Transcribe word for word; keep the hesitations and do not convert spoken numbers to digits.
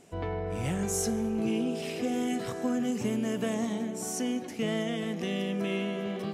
Яасан ихээр хүнэглэн бай сэтгэлээ минь